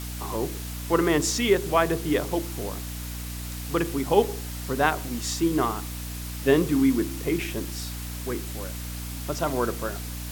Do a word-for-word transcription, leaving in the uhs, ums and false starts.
a hope. What a man seeth, why doth he yet hope for? But if we hope for that we see not, then do we with patience wait for it. Let's have a word of prayer.